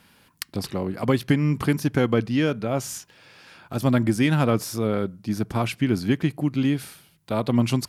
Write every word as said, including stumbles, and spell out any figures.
Das glaube ich. Aber ich bin prinzipiell bei dir, dass, als man dann gesehen hat, als äh, diese paar Spiele es wirklich gut lief, da hatte man schon